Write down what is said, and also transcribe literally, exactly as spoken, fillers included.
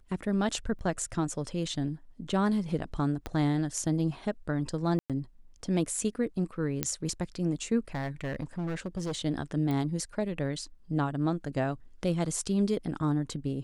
After much perplexed consultation, John had hit upon the plan of sending Hepburn to London to make secret inquiries respecting the true character and commercial position of the man whose creditors, not a month ago, they had esteemed it an honor to be.